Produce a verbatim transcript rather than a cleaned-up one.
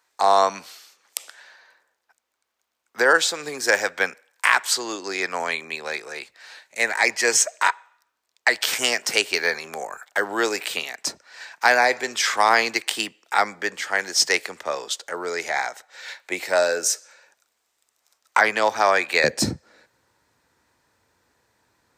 Um, there are some things that have been absolutely annoying me lately, and I just, I, I can't take it anymore. I really can't. And I've been trying to keep, I've been trying to stay composed. I really have. Because I know how I get.